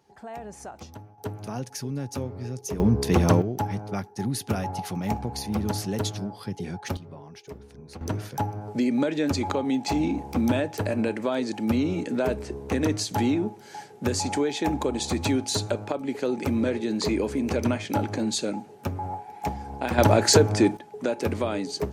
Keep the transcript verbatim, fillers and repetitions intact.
Die Weltgesundheitsorganisation, die W H O, hat wegen der Ausbreitung des Mpox-Virus letzte Woche die höchste Warnstufe ausgerufen. The emergency committee met and advised me that, in its view, the situation constitutes a public health emergency of international concern. I have accepted that advice